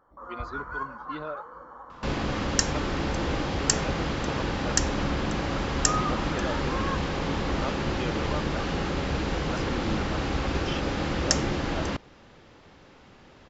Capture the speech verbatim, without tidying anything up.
وبينزلوا الكوره من فيها.